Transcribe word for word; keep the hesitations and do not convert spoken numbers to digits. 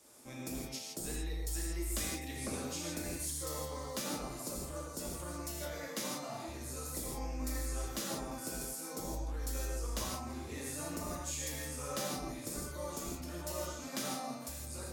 Мы ждали, ждали, Медринского крана, завтра, завтра никакая плана. Из-за суммы, из-за крана, ЗСУ придет за вами. Из-за ночи, из-за раны, за кожен тревожный ранок.